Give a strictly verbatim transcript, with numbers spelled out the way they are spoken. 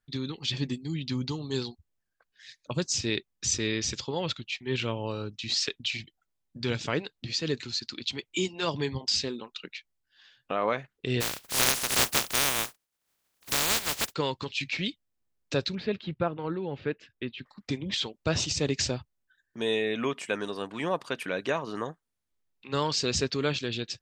De udon, j'ai fait des nouilles de udon maison. En fait, c'est c'est c'est trop marrant parce que tu mets genre euh, du sel, du de la farine, du sel et de l'eau, c'est tout. Et tu mets énormément de sel dans le truc. Ah ouais? Et quand quand tu cuis, t'as tout le sel qui part dans l'eau en fait, et du coup tes nouilles sont pas si salées que ça. Mais l'eau, tu la mets dans un bouillon après, tu la gardes, non? Non, c'est cette eau-là, je la jette.